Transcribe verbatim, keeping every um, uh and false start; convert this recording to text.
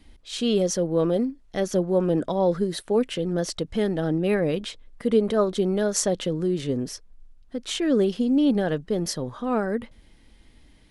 She, as a woman, as a woman all whose fortune must depend on marriage, could indulge in no such illusions. But surely he need not have been so hard.